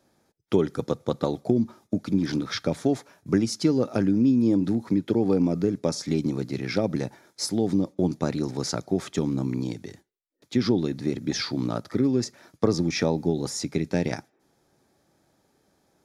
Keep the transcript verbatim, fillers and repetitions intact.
Только под потолком у книжных шкафов блестела алюминием двухметровая модель последнего дирижабля, словно он парил высоко в темном небе. Тяжелая дверь бесшумно открылась, прозвучал голос секретаря.